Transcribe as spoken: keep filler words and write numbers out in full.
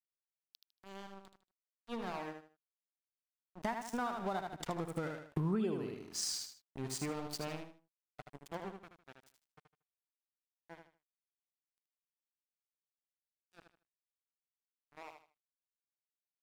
you know, that's not what a photographer really is. You see what I'm saying?